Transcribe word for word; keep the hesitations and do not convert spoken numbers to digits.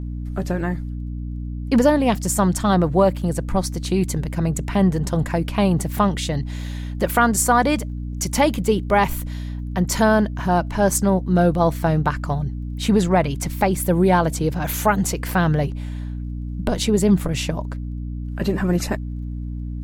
I don't know. It was only after some time of working as a prostitute and becoming dependent on cocaine to function that Fran decided to take a deep breath and turn her personal mobile phone back on. She was ready to face the reality of her frantic family, but she was in for a shock. I didn't have any text.